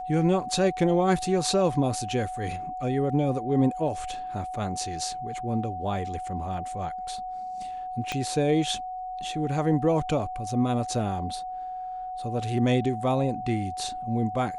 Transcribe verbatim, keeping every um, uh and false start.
You have not taken a wife to yourself, Master Geoffrey, or you would know that women oft have fancies which wander widely from hard facts. And she says she would have him brought up as a man-at-arms, so that he may do valiant deeds and win back